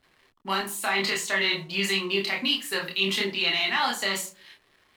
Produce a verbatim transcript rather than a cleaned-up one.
once scientists started using new techniques of ancient D N A analysis,